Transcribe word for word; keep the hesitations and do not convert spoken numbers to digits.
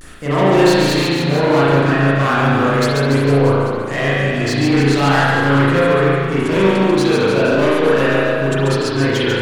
In all this, he seems more like a man of my own race than before, and in his eager desire for recovery, he failed to exhibit that love for death which was his nature.